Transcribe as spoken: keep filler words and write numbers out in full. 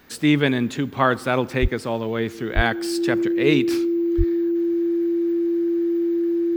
Stephen in two parts. That'll take us all the way through Acts chapter eight.